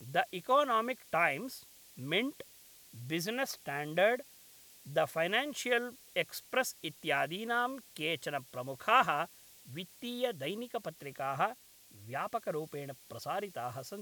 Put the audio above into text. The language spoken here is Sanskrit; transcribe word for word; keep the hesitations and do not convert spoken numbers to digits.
The economic times, mint, business standard, the financial express इत्यादीनां केचन प्रमुखाः वित्तीयदैनिकपत्रिकाः व्यापकरूपेण प्रसारिताः सन्ति।